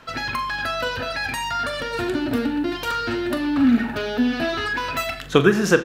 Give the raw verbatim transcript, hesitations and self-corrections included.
So this is a